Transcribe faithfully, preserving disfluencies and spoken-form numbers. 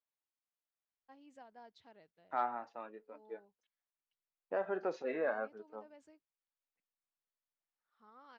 का ही ज़्यादा अच्छा रहता है। हाँ, हाँ, समझ गया, समझ गया। तो यार फिर तो सही है यार मैंने फिर तो तो। मतलब ऐसे हाँ,